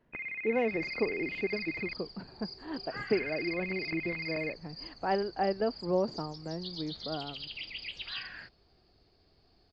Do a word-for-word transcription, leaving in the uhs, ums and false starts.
Even if it's cooked, it shouldn't be too cooked. Like steak, right? You want it medium rare, that kind. But I, I love raw salmon with um